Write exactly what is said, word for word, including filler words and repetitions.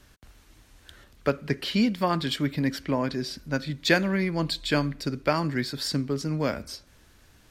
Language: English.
But the key advantage we can exploit is that you generally want to jump to the boundaries of symbols and words.